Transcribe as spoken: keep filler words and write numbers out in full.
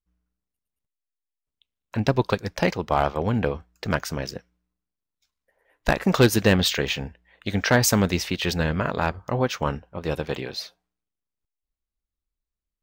and double-click the title bar of a window to maximize it. That concludes the demonstration. You can try some of these features now in MATLAB or watch one of the other videos.